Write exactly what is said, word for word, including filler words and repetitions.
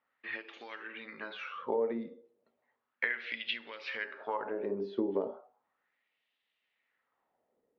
headquartered in Nasrori. Air Fiji was headquartered in Suva.